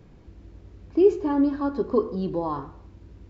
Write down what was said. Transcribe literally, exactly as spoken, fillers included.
please tell me how to cook Yi Bua